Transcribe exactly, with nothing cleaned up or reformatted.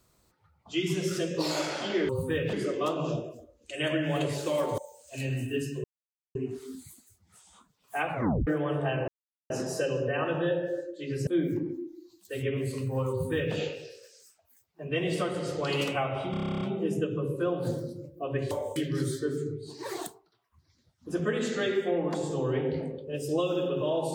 Jesus simply appears fish among them, and everyone is startled and in disbelief. After everyone has settled down a bit, Jesus has food. They give him some boiled fish. And then he starts explaining how he is the fulfillment of the Hebrew Scriptures. It's a pretty straightforward story, and it's loaded with all